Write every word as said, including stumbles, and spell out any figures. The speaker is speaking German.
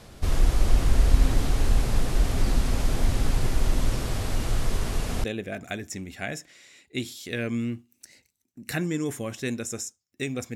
Modelle werden alle ziemlich heiß. Ich ähm, kann mir nur vorstellen, dass das irgendwas mit